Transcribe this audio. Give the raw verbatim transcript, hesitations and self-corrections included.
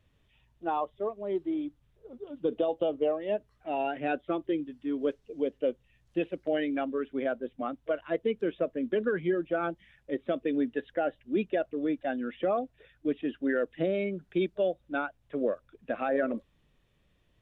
Now, certainly the the Delta variant uh, had something to do with, with the disappointing numbers we had this month. But I think there's something bigger here, John. It's something we've discussed week after week on your show, which is we are paying people not to work, to hire them.